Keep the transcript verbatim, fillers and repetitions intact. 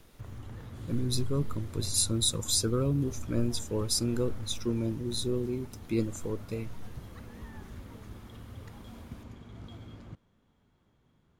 The musical composition of several movements for a single instrument, usually the pianoforte.